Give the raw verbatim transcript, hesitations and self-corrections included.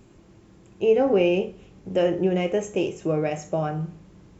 either way the United States will respond